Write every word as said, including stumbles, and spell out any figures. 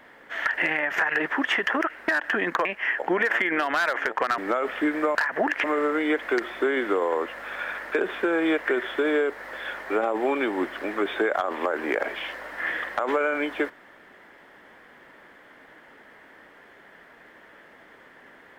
فلای پور چطور کرد تو این کار؟ گول فیلمنامه رو فکر کنم نه فیلمنامه قبول کرد. ببین یه قصه ای داشت، قصه یه قصه روونی بود اون قصه اولیش. اولا اینکه